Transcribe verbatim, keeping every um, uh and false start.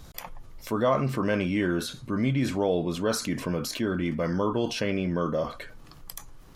Forgotten for many years, Bromedes' role was rescued from obscurity by Myrtle Cheney Murdoch.